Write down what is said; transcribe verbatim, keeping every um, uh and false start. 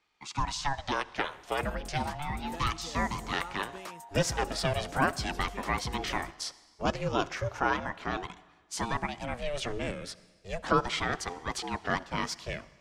Let's go to Soda dot com. Find a retailer near you at Soda dot com. This episode is brought to you by Progressive Insurance. Whether you love true crime or comedy, celebrity interviews or news, you call the shots on what's in your podcast queue.